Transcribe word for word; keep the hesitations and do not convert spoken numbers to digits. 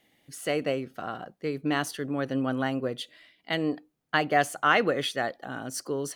say they've uh, they've mastered more than one language. And I guess I wish that uh, schools